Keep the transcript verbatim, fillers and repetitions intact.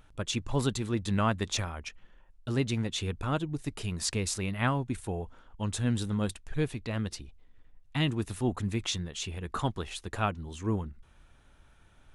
but she positively denied the charge, alleging that she had parted with the king scarcely an hour before on terms of the most perfect amity, and with the full conviction that she had accomplished the cardinal's ruin.